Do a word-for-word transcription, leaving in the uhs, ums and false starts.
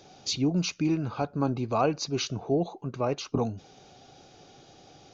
Als Jugendspielen hat man die Wahl zwischen Hoch- und Weitsprung.